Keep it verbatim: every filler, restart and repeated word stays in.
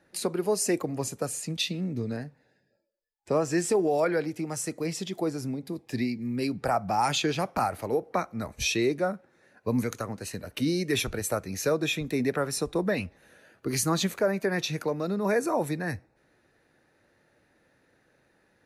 sobre você, como você tá se sentindo, né? Então, às vezes, eu olho ali, tem uma sequência de coisas muito tri, meio pra baixo, eu já paro. Falo, opa, não, chega, vamos ver o que tá acontecendo aqui, deixa eu prestar atenção, deixa eu entender pra ver se eu tô bem. Porque senão a gente ficar na internet reclamando não resolve, né?